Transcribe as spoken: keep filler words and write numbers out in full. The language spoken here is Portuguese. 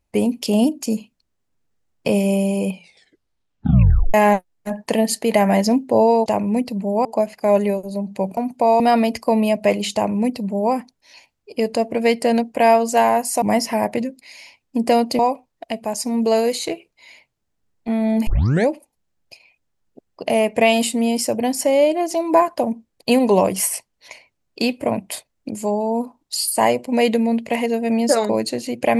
bem quente, é, transpirar mais um pouco, tá muito boa, vai ficar oleoso um pouco, um pó. Ultimamente, como minha pele está muito boa, eu tô aproveitando para usar só mais rápido. Então, eu tenho, aí passo um blush, um rímel, é, preencho minhas sobrancelhas e um batom, e um gloss. E pronto, vou sair pro meio do mundo para resolver minhas Então, coisas e para